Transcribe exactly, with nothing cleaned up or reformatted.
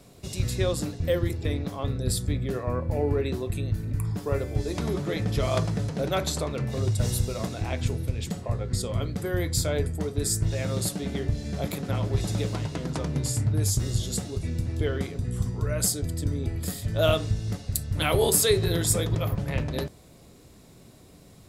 Details and everything on this figure are already looking incredible. They do a great job, uh, not just on their prototypes, but on the actual finished product. So I'm very excited for this Thanos figure. I cannot wait to get my hands on this. This is just looking very impressive to me. Um, I will say that there's like, oh man, it,